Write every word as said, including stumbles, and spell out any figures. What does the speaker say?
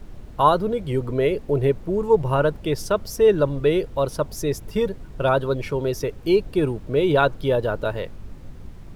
आधुनिक युग में उन्हें पूर्व भारत के सबसे लंबे और सबसे स्थिर राजवंशों में से एक के रूप में याद किया जाता है।